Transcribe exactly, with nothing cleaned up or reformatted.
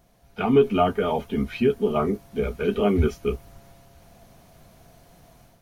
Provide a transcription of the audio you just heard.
Damit lag er auf dem vierten Rang der Weltrangliste.